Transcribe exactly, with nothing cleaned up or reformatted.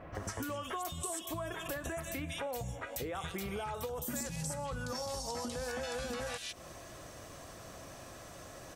Los dos son fuertes de pico y afilados espolones.